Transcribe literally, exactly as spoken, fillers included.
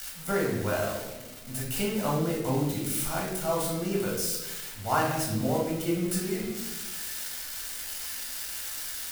Very well. The king only owed you five thousand livres. Why hasn't more been given to you?